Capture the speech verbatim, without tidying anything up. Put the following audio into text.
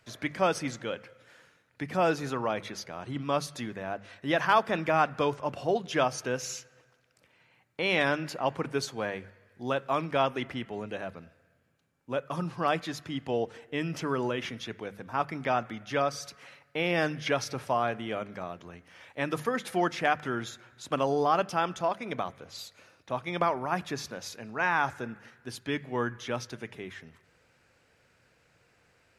It's because he's good. Because he's a righteous God. He must do that. And yet how can God both uphold justice and, I'll put it this way, let ungodly people into heaven? Let unrighteous people into relationship with him. How can God be just and justify the ungodly? And the first four chapters spend a lot of time talking about this, talking about righteousness and wrath and this big word, justification.